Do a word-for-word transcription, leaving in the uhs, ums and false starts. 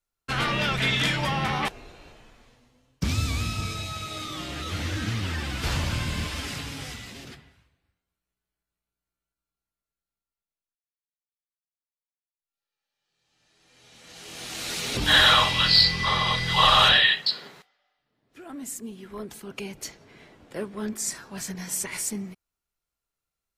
Promise me you won't forget. There once was an assassin